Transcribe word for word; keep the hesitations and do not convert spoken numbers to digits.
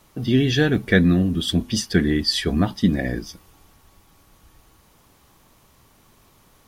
dirigea le canon de son pistolet sur Martinez.